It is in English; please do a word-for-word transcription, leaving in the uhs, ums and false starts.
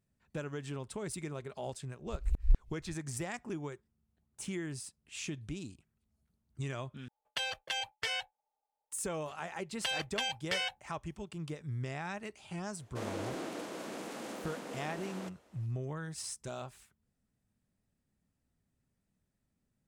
that original toy, so you get like an alternate look, which is exactly what tiers should be, you know? Mm. So I, I just, I don't get how people can get mad at Hasbro for adding more stuff